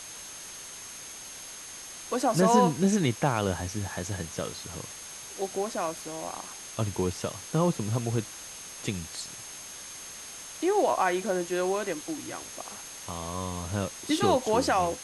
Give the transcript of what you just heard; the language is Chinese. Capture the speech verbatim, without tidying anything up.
我小时候那是那是你大了还是还是很小的时候？我国小的时候啊。哦，你国小，那为什么他们会禁止？因为我阿姨可能觉得我有点不一样吧。哦，还有其实我国小